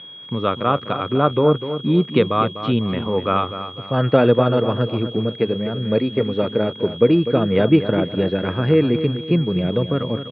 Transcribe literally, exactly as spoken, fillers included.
मुज़ाकरात का अगला दौर ईद के बाद चीन में होगा। अफगान तालिबान और वहाँ की हुकूमत के दरमियान मरी के मुज़ाकरात को बड़ी कामयाबी करार दिया जा रहा है, लेकिन किन बुनियादों पर और